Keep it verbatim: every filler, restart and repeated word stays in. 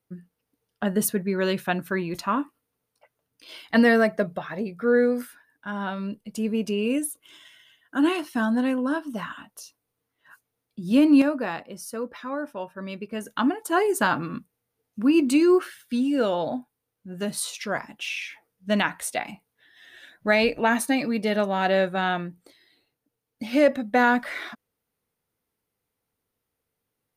uh, this would be really fun for Utah. And they're like the Body Groove um, D V Ds. And I have found that I love that. Yin yoga is so powerful for me because I'm going to tell you something. We do feel the stretch the next day, right? Last night we did a lot of um, hip, back,